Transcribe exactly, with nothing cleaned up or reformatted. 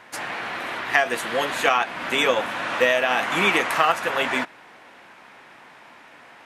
have this one-shot deal that uh, you need to constantly be